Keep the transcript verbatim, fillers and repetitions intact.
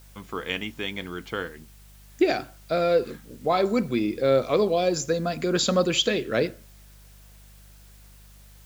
for anything in return. Yeah. Uh, why would we? Uh, otherwise, they might go to some other state, right?